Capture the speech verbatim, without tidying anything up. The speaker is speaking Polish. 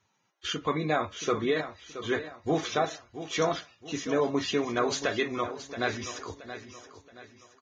Przypominam sobie, że wówczas wciąż cisnęło mu się na usta jedno nazwisko.